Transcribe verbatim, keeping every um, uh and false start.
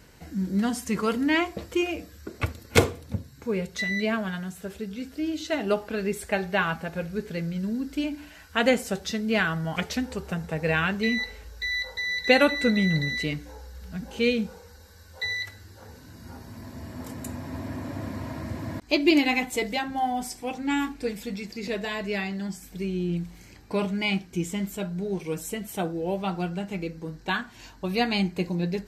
i nostri cornetti, poi accendiamo la nostra friggitrice. L'ho preriscaldata per due tre minuti, adesso accendiamo a centottanta gradi per otto minuti, ok? Ebbene ragazzi, abbiamo sfornato in friggitrice ad aria i nostri cornetti senza burro e senza uova, guardate che bontà. Ovviamente, come ho detto